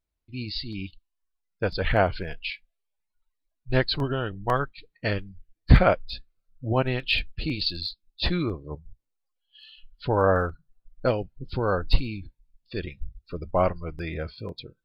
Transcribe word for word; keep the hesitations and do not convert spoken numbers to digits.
B C, that's a half inch. Next we're going to mark and cut one inch pieces, two of them, for our L for our T fitting for the bottom of the uh, filter.